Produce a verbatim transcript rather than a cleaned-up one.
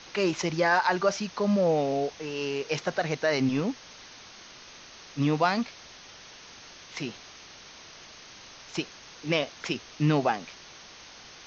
Ok, sería algo así como eh, esta tarjeta de New, New Bank. Sí, sí, ne, sí, Nubank.